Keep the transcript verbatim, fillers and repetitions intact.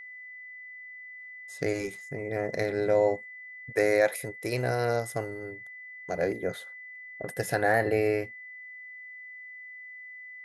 Sí, sí, eh, eh, los de Argentina son maravillosos, artesanales.